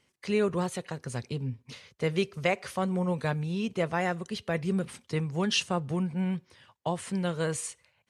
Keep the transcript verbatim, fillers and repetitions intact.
Cleo, du hast ja gerade gesagt, eben, der Weg weg von Monogamie, der war ja wirklich bei dir mit dem Wunsch verbunden, offeneres